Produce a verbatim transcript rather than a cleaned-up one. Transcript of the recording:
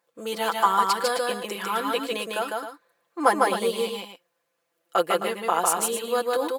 میرا آج کا امتحان لکھنے کا من نہیں ہے، اگر میں پاس نہیں ہوا تو